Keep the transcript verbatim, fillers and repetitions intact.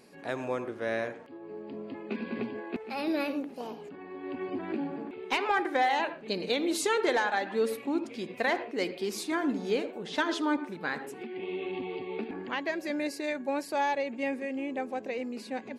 I want to wear. I want to wear. Un monde vert, une émission de la radio Scout qui traite les questions liées au changement climatique. Mesdames et messieurs, bonsoir et bienvenue dans votre émission